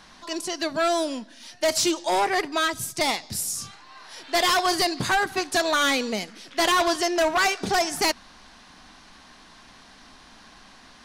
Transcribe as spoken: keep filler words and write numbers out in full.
into the room that you ordered my steps, that I was in perfect alignment, that I was in the right place at